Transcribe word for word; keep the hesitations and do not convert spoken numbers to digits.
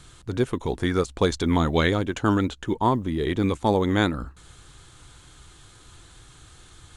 The difficulty thus placed in my way I determined to obviate in the following manner.